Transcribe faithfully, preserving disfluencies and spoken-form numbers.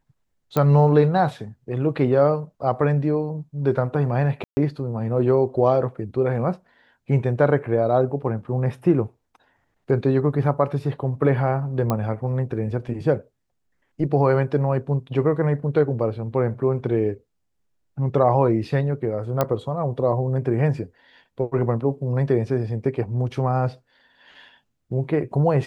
O sea, no le nace. Es lo que ya aprendió de tantas imágenes que he visto, me imagino yo, cuadros, pinturas y demás, que intenta recrear algo, por ejemplo, un estilo. Pero entonces yo creo que esa parte sí es compleja de manejar con una inteligencia artificial. Y pues obviamente no hay punto, yo creo que no hay punto de comparación, por ejemplo, entre un trabajo de diseño que hace una persona a un trabajo de una inteligencia. Porque, por ejemplo, con una inteligencia se siente que es mucho más, ¿cómo que, cómo